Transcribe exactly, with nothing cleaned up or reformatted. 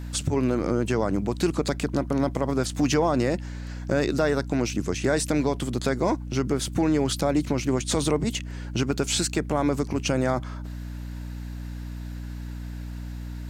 wspólnym działaniu, bo tylko takie naprawdę współdziałanie daje taką możliwość. Ja jestem gotów do tego, żeby wspólnie ustalić możliwość, co zrobić, żeby te wszystkie plamy wykluczenia